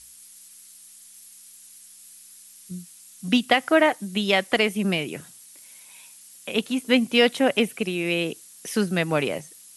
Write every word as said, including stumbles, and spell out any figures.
Bitácora, día tres y medio. equis veintiocho escribe sus memorias.